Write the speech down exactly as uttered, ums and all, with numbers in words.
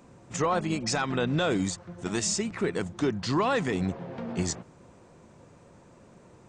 Driving examiner knows that the secret of good driving is